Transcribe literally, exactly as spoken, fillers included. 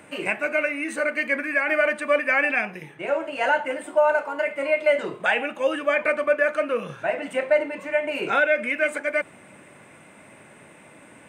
ఎత్తగల ఈశ్వరకి కెమిది జాని వారచ్చు బోలి జాని నాంది దేవుని ఎలా తెలుసుకోవాలో కొందరికి తెలియట్లేదు బైబిల్ కౌజు బాటతో బదేకందు బైబిల్ చెప్పేది మీరు చూడండి అరే గీత సంగత